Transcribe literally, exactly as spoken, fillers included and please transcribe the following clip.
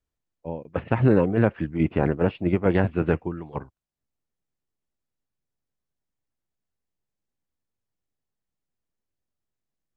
اه بس احنا نعملها في البيت يعني، بلاش نجيبها جاهزة زي كل مرة.